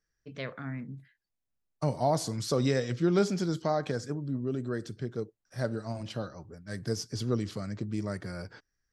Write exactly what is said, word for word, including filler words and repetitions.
their own. Oh, awesome. So yeah, if you're listening to this podcast, it would be really great to pick up, have your own chart open. Like that's, it's really fun. It could be like a,